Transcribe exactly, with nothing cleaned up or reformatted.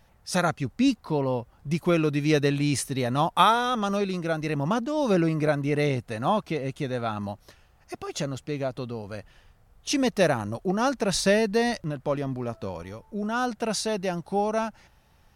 sarà più piccolo di quello di Via dell'Istria, no? Ah, ma noi lo ingrandiremo. Ma dove lo ingrandirete, no? Che chiedevamo. E poi ci hanno spiegato dove. Ci metteranno un'altra sede nel poliambulatorio, un'altra sede ancora